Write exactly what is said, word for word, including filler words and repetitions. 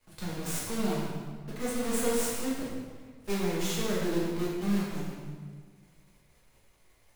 of Tony Stan because he was so stupid, feeling sure he didn't do anything.